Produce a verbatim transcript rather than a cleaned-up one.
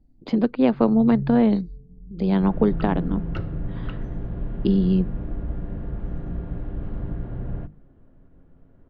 Siento que ya fue un momento de, de ya no ocultar, ¿no? Y